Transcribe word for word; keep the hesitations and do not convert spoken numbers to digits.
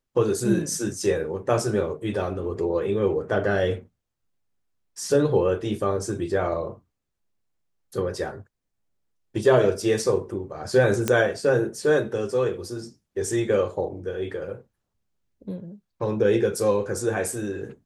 或者是嗯，事件，我倒是没有遇到那么多，因为我大概生活的地方是比较怎么讲，比较有接受度吧。虽然是在虽然虽然德州也不是也是一个红的一个嗯红的一个州，可是还是